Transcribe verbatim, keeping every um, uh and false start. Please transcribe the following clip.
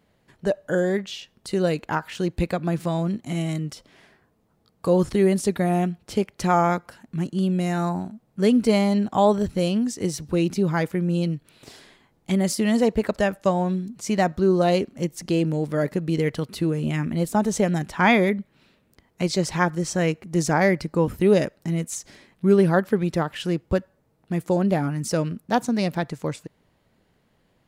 the urge to like actually pick up my phone and go through Instagram, TikTok, my email, LinkedIn, all the things is way too high for me. And and as soon as I pick up that phone, see that blue light, it's game over. I could be there till two a.m. And it's not to say I'm not tired. I just have this like desire to go through it. And it's really hard for me to actually put my phone down. And so that's something I've had to forcefully.